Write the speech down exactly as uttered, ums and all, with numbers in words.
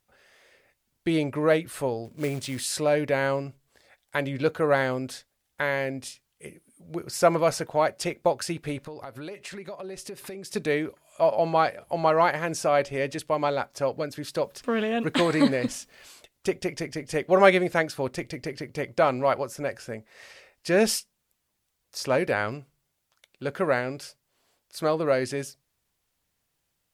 being grateful means you slow down and you look around, and it, some of us are quite tick boxy people. I've literally got a list of things to do on my on my right hand side here, just by my laptop. Once we've stopped Brilliant. recording this, tick tick tick tick tick. What am I giving thanks for? Tick tick tick tick tick. Done. Right. What's the next thing? Just slow down, look around, smell the roses.